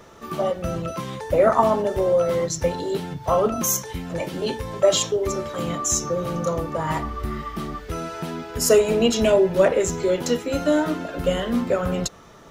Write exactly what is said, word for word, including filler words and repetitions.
red meat. They are omnivores. They eat bugs and they eat vegetables and plants, greens, all of that. So you need to know what is good to feed them. Again, going into